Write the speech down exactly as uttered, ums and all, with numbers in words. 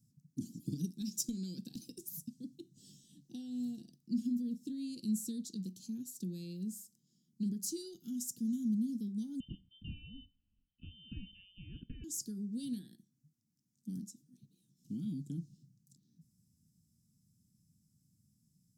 What? I don't know what that is. uh, number three, In Search of the Castaways. Number two, Oscar nominee, the long Oscar winner, Lawrence of Arabia. Wow, okay.